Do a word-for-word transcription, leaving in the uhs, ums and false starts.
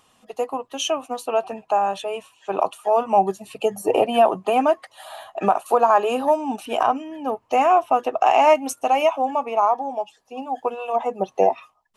بتاكل وبتشرب، وفي نفس الوقت انت شايف الأطفال موجودين في كيدز اريا قدامك مقفول عليهم في أمن وبتاع، فتبقى قاعد مستريح وهما بيلعبوا ومبسوطين وكل واحد مرتاح.